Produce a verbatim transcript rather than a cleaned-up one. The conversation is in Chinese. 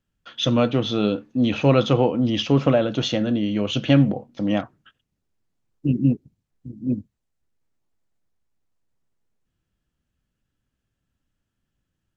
什么就是你说了之后，你说出来了就显得你有失偏颇，怎么样？嗯嗯嗯嗯